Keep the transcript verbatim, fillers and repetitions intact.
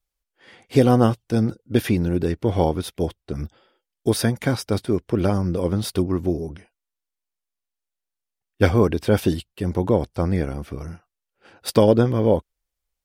Hela natten befinner du dig på havets botten och sen kastas du upp på land av en stor våg. Jag hörde trafiken på gatan nedanför. Staden var vaken.